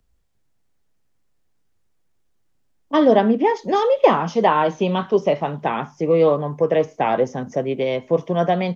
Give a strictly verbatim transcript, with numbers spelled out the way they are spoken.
Allora, mi piace, no, mi piace, dai, sì, ma tu sei fantastico, io non potrei stare senza di te. Fortunatamente